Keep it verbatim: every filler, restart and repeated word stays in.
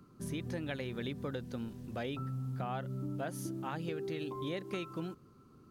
சீற்றங்களை வெளிப்படுத்தும் bike, car, bus ஆகியவற்றில் இயற்கைக்கும்